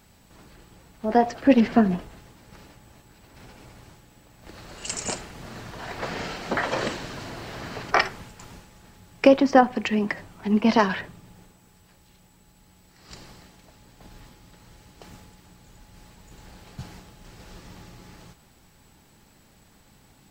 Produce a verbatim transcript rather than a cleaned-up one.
Well, that's pretty funny. Get yourself a drink and get out.